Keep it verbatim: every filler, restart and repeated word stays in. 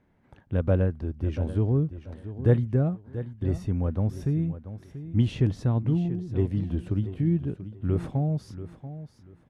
La balade des gens heureux, Dalida, Laissez-moi danser, Michel Sardou, Les villes de solitude, Le France,